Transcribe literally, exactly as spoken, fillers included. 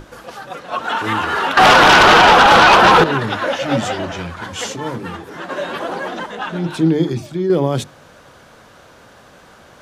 Jesus, Jack, I'm sorry. nineteen eighty-three, the last